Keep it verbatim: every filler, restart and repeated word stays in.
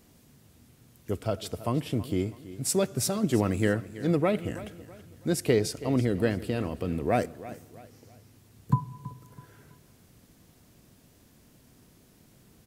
You'll touch the function key and select the sound you want to hear in the right hand. In this case, I want to hear a grand piano up on the right.